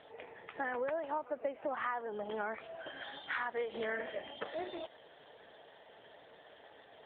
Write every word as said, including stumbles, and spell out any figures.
And I really hope that they still have it here. Have it here.